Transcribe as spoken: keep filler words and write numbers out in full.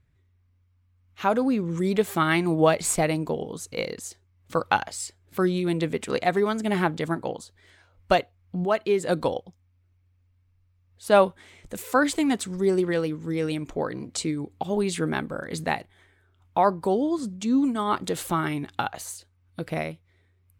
How do we redefine what setting goals is for us, for you individually? Everyone's going to have different goals, but what is a goal? So the first thing that's really, really, really important to always remember is that our goals do not define us, okay?